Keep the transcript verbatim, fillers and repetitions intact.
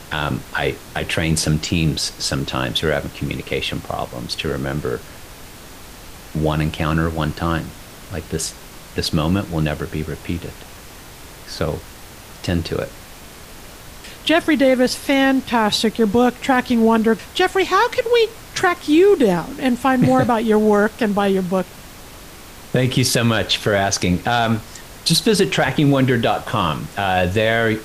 Um, I, I train some teams sometimes who are having communication problems to remember one encounter, one time. Like this, this moment will never be repeated. So tend to it. Jeffrey Davis, fantastic. Your book, Tracking Wonder. Jeffrey, how can we track you down and find more about your work and buy your book? Thank you so much for asking. Um, just visit tracking wonder dot com. Uh, there